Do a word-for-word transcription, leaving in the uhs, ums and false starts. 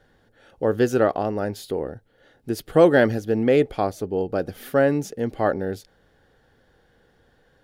or visit our online store. This program has been made possible by the friends and partners